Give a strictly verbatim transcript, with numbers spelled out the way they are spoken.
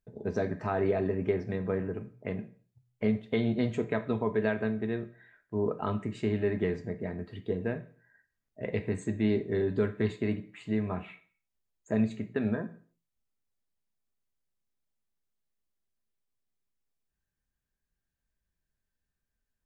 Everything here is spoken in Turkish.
Özellikle tarihi yerleri gezmeye bayılırım. En en en, en çok yaptığım hobilerden biri bu antik şehirleri gezmek yani Türkiye'de. E, Efes'e bir e, dört beş kere gitmişliğim var. Sen hiç gittin mi?